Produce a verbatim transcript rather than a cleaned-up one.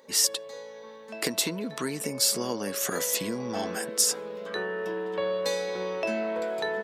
Continue breathing slowly for a few moments.